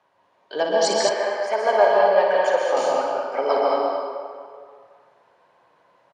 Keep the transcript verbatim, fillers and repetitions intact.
La música sembla venir d'una cançó sola, però no.